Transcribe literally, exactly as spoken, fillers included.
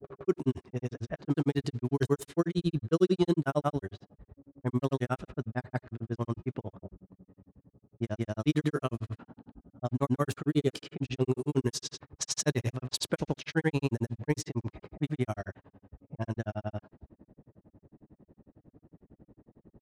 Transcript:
Putin is estimated to be worth forty billion dollars, primarily off of the back of his own people. The, the leader of, of North Korea, Kim Jong-un, is said to have a special train that brings him caviar. And uh,